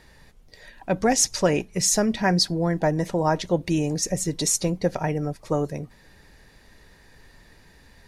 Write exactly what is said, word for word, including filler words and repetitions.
A breastplate is sometimes worn by mythological beings as a distinctive item of clothing.